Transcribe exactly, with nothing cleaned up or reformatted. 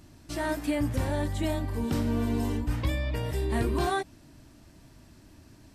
上天的眷顾，而我